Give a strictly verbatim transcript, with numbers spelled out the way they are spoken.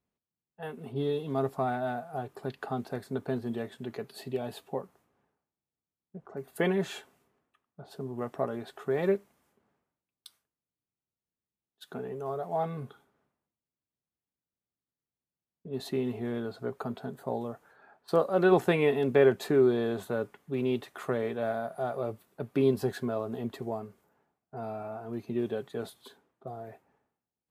And here you modify, I, I click context and append injection to get the C D I support. I click finish. A simple web product is created. Just going to ignore that one. You see in here there's a web content folder. So a little thing in Beta two is that we need to create a, a, a beans X M L and empty one. Uh, and we can do that just by